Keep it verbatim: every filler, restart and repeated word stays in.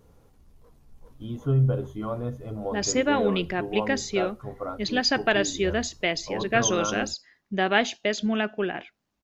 La seva única aplicació és la separació d'espècies gasoses de baix pes molecular.